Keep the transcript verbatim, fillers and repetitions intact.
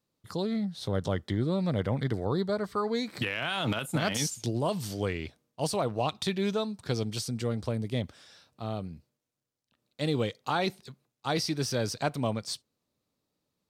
weekly, so I'd like do them and I don't need to worry about it for a week. Yeah, that's nice. That's lovely. Also, I want to do them because I'm just enjoying playing the game. Um, anyway, I I see this as, at the moment,